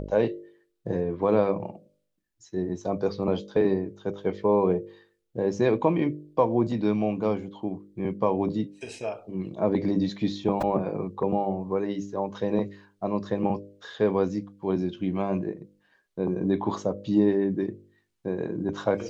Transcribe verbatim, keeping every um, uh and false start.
bataille. Et voilà, c'est c'est un personnage très très très fort et, et c'est comme une parodie de manga, je trouve, une parodie C'est ça. hum, avec les discussions, euh, comment voilà, il s'est entraîné, un entraînement très basique pour les êtres humains, des, euh, des courses à pied, des, euh, des tractions